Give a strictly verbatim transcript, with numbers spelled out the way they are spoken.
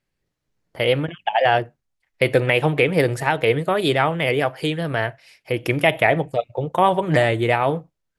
Thì em mới nói lại là thì tuần này không kiểm thì tuần sau kiểm, có gì đâu, cái này là đi học thêm thôi mà, thì kiểm tra trễ một tuần cũng có vấn đề gì đâu.